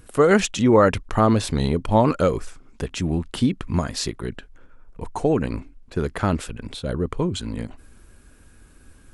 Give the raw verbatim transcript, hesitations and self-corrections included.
First you are to promise me upon oath that you will keep my secret according to the confidence I repose in you."